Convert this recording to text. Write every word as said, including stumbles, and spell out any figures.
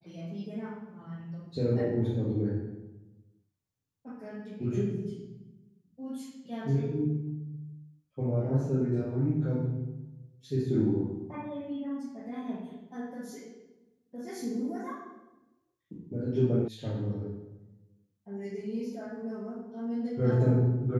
बढ़िया, ठीक है ना? मान तो। चलो मैं पूछता हूँ तुम्हें। पकड़ पूछूं? टिकटिकी से। पूछ, क्या पूछ? हम्म, हमारा संविधान कब से शुरू हुआ? अरे ये भी ना मुझे पता है। अब कब से कब से शुरू हुआ था? मतलब जो बन स्टार्ट हुआ था। अंग्रेजों ने स्टार्ट हो गया होगा, हम इंडियन आर्मी। गणतंत्र